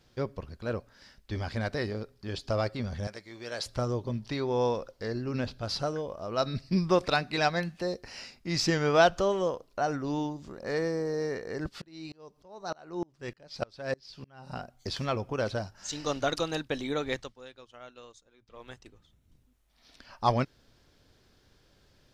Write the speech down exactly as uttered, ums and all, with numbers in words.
Yo, porque claro, tú imagínate, yo, yo estaba aquí, imagínate que hubiera estado contigo el lunes pasado hablando tranquilamente y se me va todo, la luz, eh, el frío, toda la luz de casa, o sea, es una, es una locura, o sea, Sin contar con el peligro que esto puede causar a los electrodomésticos. ah, bueno,